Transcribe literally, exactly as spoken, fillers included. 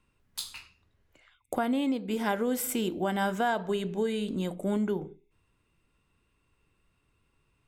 Kwa nini biharusi wanavaa buibui nyekundu?